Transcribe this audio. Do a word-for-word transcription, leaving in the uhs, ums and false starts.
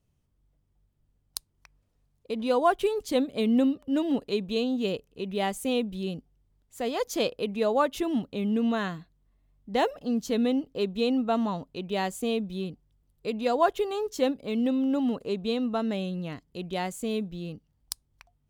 aduɔwɔtwe nkyɛm enum no mu ebien yɛ aduasa abien. Sɛ yɛkyɛ aduɔwɔtwe mu enum a, dɛm nkyɛm ebien bɛma wo aduasa abien. Aduɔwɔtwe ne nkyɛm enum no mu ebien bɛma yɛnya aduasa abien.